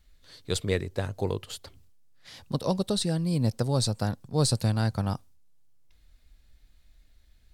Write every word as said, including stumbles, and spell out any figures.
jos mietitään kulutusta. Mutta onko tosiaan niin, että vuosisatojen, vuosisatojen aikana